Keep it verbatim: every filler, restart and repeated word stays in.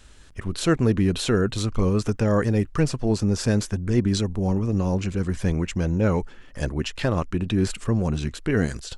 It would certainly be absurd to suppose that there are innate principles in the sense that babies are born with a knowledge of everything which men know, and which cannot be deduced from what is experienced.